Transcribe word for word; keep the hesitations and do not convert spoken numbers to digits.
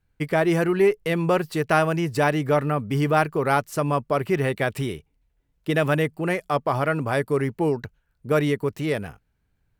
अधिकारीहरूले एम्बर चेतावनी जारी गर्न बिहीबारको रातसम्म पर्खिरहेका थिए किनभने कुनै अपहरण भएको रिपोर्ट गरिएको थिएन।